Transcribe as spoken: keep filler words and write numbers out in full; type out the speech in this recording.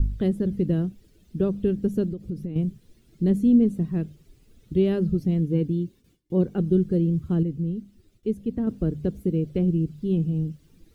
कैसर Fida, doctor Tassaduq Hussain, Naseem सहर, रियाज़ हुसैन ज़ैदी और अब्दुल करीम खालिद ने इस किताब पर तबसरे तहरीर किए हैं।